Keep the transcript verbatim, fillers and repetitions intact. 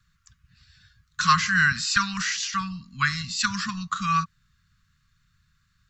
卡氏消梢为消梢科